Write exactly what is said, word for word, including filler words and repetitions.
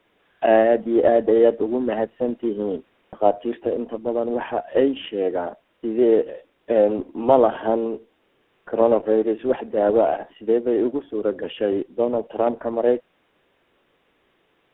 aad iyo aad ayaad ugu mahadsantihiin dhakhaatiirta inta badan waxa ay sheegaan sidee ma lahan coronavirus wax daawo ah sidee bay ugu suura gashay Donald Trump ka Mareykanka